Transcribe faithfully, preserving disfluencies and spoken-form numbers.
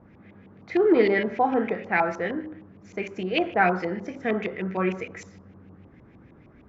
two million four hundred thousand sixty-eight thousand six hundred forty-six.